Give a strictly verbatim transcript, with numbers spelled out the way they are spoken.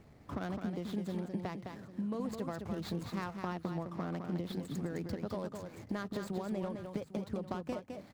chronic conditions, and in fact, most of our patients have five or more chronic conditions. It's very typical. It's not just one. They don't fit into a bucket.